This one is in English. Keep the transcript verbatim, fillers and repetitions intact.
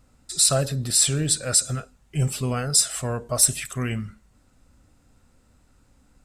cited this series as an influence for Pacific Rim.